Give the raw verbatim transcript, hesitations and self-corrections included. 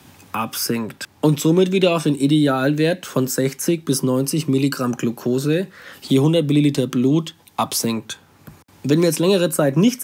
absinkt und somit wieder auf den Idealwert von sechzig bis neunzig Milligramm Glucose je hundert Milliliter Blut absinkt. Wenn wir jetzt längere Zeit nichts